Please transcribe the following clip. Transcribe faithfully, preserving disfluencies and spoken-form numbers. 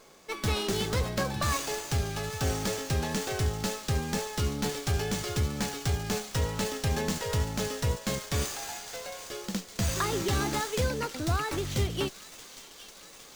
А я давлю на клавиши и